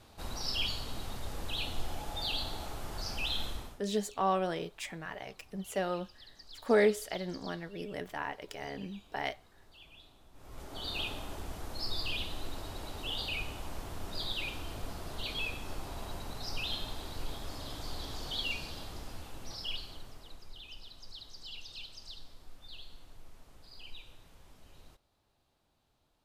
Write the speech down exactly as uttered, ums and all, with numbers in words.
It was just all really traumatic. And so, of course, I didn't want to relive that again, but